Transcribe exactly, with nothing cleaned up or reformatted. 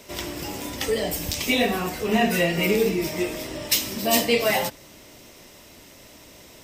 இல்ல நான் சொன்ன டெலிவரி இருக்கு பர்த்டே பாயா